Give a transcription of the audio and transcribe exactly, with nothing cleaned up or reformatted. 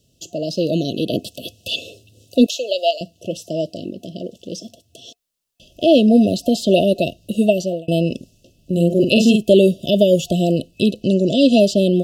palasi omaan identiteettiin. Onko sulla vielä, Krista, jotain, mitä haluat lisätä tähän? Ei, mun mielestä tässä oli aika hyvä sellainen niin kuin esittely, avaus tähän niin kuin aiheeseen,